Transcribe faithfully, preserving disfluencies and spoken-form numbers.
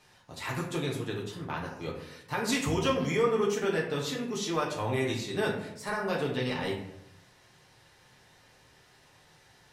자극적인 소재도 참 많았고요. 당시 조정위원으로 출연했던 신구 씨와 정혜리 씨는 사랑과 전쟁의 아이